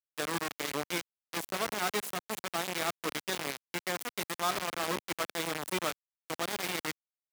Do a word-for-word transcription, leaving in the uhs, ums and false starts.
ज़रूर होगी होगी। इस सबक में आगे सब कुछ बताएंगे आपको डिटेल में। एक ऐसे के दिमाग में राहुल की बढ़ गई है मुसीबत, तो बने रहिए।